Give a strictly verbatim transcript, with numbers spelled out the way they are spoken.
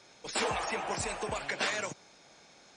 Zona cien por ciento basquetero.